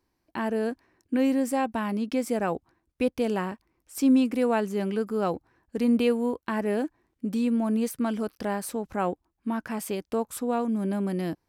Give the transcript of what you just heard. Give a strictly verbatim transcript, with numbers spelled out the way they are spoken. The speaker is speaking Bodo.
आरो नैरोजा बानि गेजेराव, पेटेला सिमी ग्रेवालजों लोगोआव रेन्डेवू आरो दि मनीष मल्ह'त्रा श'फ्राव माखासे टक श'आव नुनो मोनो।